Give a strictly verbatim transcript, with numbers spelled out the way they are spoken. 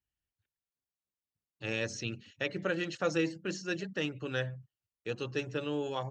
É, sim. É que pra gente fazer isso precisa de tempo, né? Eu tô tentando